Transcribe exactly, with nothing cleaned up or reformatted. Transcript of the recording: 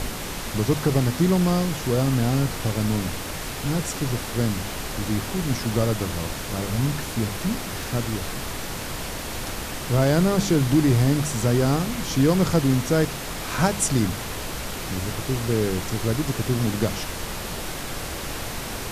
בזאת כוונתי לומר שהוא היה מעט פרנואי, מעט סכיזופרני, ובייחוד משוגע לדבר, רעיוני כפייתי אחד ויחיד. רעיינה של דולי הנקס זה היה שיום אחד הוא ימצא את הצליל, וזה כתוב, צריך להגיד, זה כתוב מודגש.